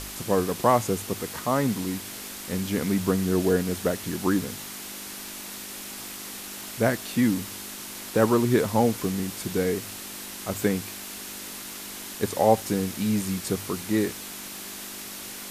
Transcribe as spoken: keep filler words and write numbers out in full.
It's a part of the process, but to kindly and gently bring your awareness back to your breathing. That cue, that really hit home for me today. I think it's often easy to forget